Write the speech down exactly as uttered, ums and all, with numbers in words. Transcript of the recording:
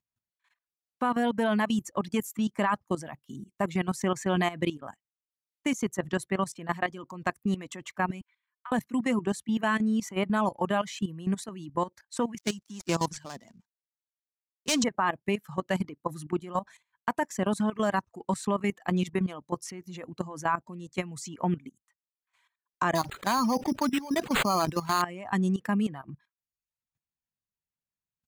Pavel byl navíc od dětství krátkozraký, takže nosil silné brýle. Ty sice v dospělosti nahradil kontaktními čočkami, ale v průběhu dospívání se jednalo o další mínusový bod související s jeho vzhledem. Jenže pár piv ho tehdy povzbudilo a tak se rozhodl Radku oslovit, aniž by měl pocit, že u toho zákonitě musí omdlít. A Radka ho ku podivu neposlala do háje ani nikam jinam.